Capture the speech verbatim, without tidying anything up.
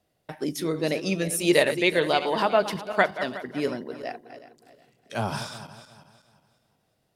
athletes who are going to even see it at a bigger level? How about you prep them for dealing with that? Uh,